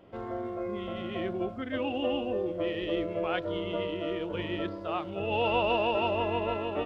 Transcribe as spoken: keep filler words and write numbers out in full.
И угрюмей могилы самой